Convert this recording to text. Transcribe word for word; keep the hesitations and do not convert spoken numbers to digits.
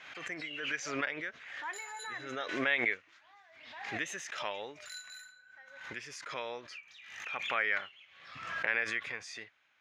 Thinking that this is mango. This is not mango. This is called this is called papaya, and as you can see,